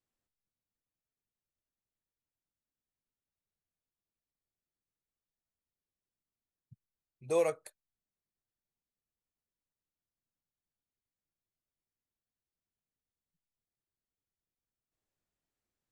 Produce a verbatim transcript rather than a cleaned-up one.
دورك.